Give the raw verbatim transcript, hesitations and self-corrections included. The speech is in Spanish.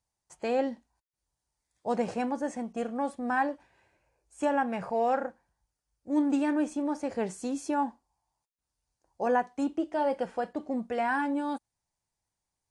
pastel. O dejemos de sentirnos mal si a lo mejor un día no hicimos ejercicio. O la típica de que fue tu cumpleaños